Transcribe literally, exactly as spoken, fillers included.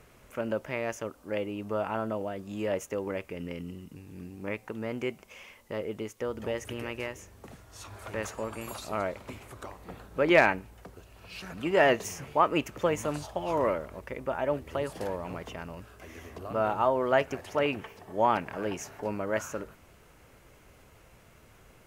from the past already, but I don't know why. Yeah, I still recommend recommended that it is still the best game, I guess. Best horror game. All right. But yeah, you guys want me to play some horror, okay? But I don't play horror on my channel. But I would like to play one at least for my rest of